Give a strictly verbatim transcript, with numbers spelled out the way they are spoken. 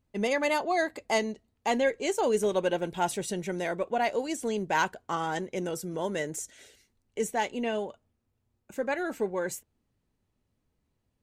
It may or may not work. And and there is always a little bit of imposter syndrome there. But what I always lean back on in those moments is that, you know, for better or for worse,